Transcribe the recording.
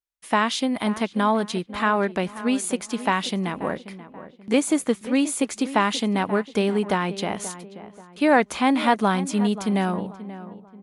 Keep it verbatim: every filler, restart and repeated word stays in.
Fashion and technology powered by three sixty Fashion Network. This is the three sixty Fashion Network Daily Digest. Here are ten headlines you need to know.